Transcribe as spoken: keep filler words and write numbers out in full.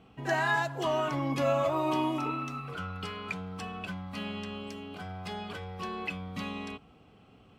That one go.